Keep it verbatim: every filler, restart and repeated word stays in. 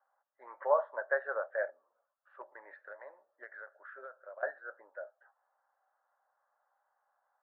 inclòs neteja de ferm, subministrament i execució de treballs de pintat.